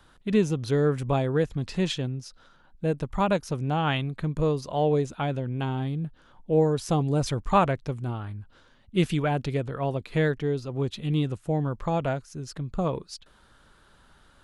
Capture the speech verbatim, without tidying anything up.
It is observed by arithmeticians that the products of nine compose always either nine or some lesser product of nine, if you add together all the characters of which any of the former products is composed.